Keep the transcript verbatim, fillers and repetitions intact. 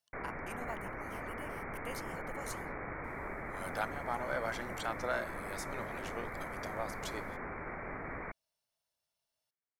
a inovativních lidech, kteří ho tvoří. Dámy a pánové, vážení přátelé, já se jmenuji Aleš Vlk a vítám vás při